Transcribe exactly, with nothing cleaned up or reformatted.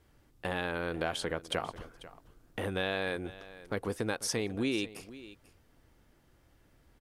and Ashley got the job. And then, like, within that same week,